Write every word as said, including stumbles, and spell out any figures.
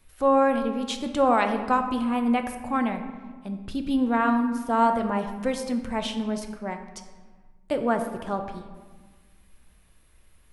For it had reached the door, I had got behind the next corner, and peeping round saw that my first impression was correct. It was the Kelpie.